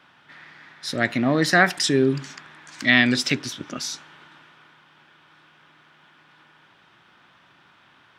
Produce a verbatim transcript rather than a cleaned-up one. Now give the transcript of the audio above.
So I can always have two, and let's take this with us.